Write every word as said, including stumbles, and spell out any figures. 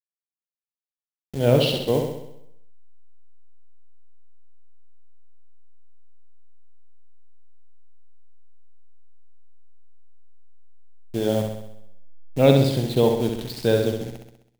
Ja, stimmt auch. Ja. Ja, das finde ich auch wirklich sehr, sehr gut.